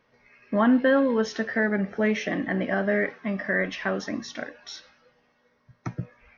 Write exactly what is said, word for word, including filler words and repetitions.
One bill was to curb inflation and the other encourage housing starts.